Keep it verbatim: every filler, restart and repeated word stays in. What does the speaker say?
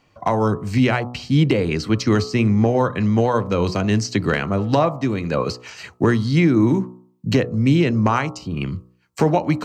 our V I P days, which you are seeing more and more of those on Instagram. I love doing those, where you get me and my team for what we